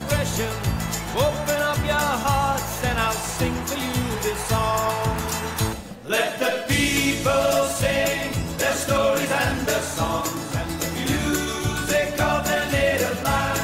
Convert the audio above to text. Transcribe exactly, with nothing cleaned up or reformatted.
Open up your hearts and I'll sing for you this song. Let the people sing their stories and their songs.